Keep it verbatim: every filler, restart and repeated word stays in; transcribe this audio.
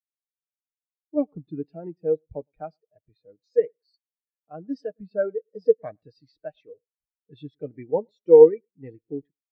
Welcome to the Tiny Tales Podcast, episode six. And this episode is a fantasy special. There's just going to be one story, nearly forty,